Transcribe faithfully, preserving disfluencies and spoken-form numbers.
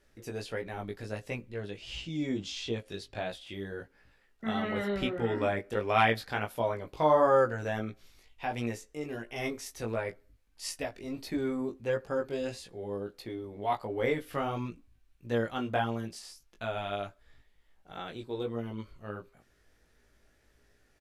to this right now because I think there's a huge shift this past year um, mm. with people like their lives kind of falling apart or them having this inner angst to like step into their purpose or to walk away from their unbalanced uh, uh, equilibrium or